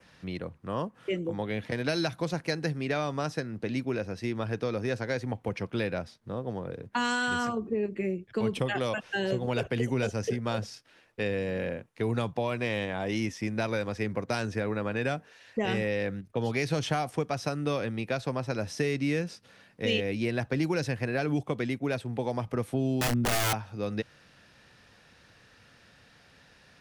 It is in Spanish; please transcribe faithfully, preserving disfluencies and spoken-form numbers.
miro, ¿no? Entiendo. Como que en general las cosas que antes miraba más en películas así, más de todos los días, acá decimos pochocleras, ¿no? Como de, ah, de, ok, ok. Como pochoclo, para, son como las películas así más eh, que uno pone ahí sin darle demasiada importancia de alguna manera. Eh, como que eso ya fue pasando en mi caso más a las series eh, sí. Y en las películas en general busco películas un poco más profundas, donde